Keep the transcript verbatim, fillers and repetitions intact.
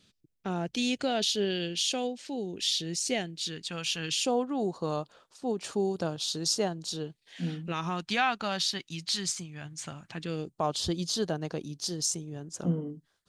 呃，第一个是收付实现制，就是收入和付出的实现制。嗯然后第二个是一致性原则，它就保持一致的那个一致性原则。嗯